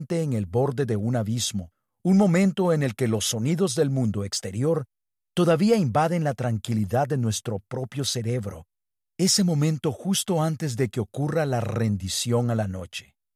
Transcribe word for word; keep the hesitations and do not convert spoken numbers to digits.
en el borde de un abismo, un momento en el que los sonidos del mundo exterior todavía invaden la tranquilidad de nuestro propio cerebro, ese momento justo antes de que ocurra la rendición a la noche.